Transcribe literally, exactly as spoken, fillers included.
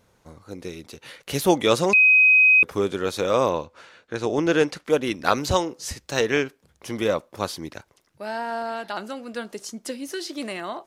어 근데 이제 계속 여성 보여드려서요. 그래서 오늘은 특별히 남성 스타일을 준비해 보았습니다. 와, 남성분들한테 진짜 희소식이네요.